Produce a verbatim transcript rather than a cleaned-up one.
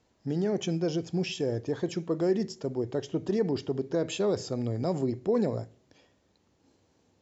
Меня очень даже смущает. Я хочу поговорить с тобой, так что требую, чтобы ты общалась со мной на «вы». Поняла?